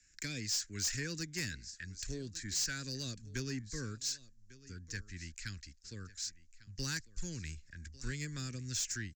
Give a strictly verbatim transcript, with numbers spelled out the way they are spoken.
Geis was hailed again and told to saddle up Billy Burt's, the deputy county clerk's, black pony and bring him out on the street.